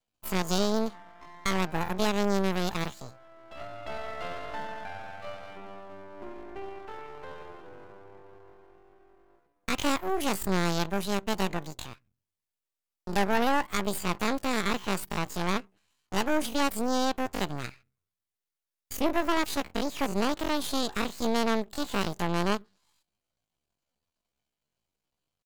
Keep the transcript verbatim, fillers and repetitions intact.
co dzień albo objawienie nowej archi. Aká úžasná je Božia pedagogika. Dovolil, aby sa tamtá archa stratila, lebo už viac nie je potrebná. Sľubovala však príchod najkrajšej archy menom Kecharitomene,